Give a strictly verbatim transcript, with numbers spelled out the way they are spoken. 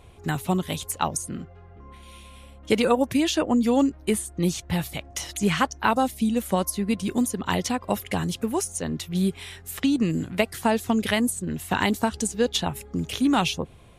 Na, von rechts außen. Ja, die Europäische Union ist nicht perfekt. Sie hat aber viele Vorzüge, die uns im Alltag oft gar nicht bewusst sind, wie Frieden, Wegfall von Grenzen, vereinfachtes Wirtschaften, Klimaschutz.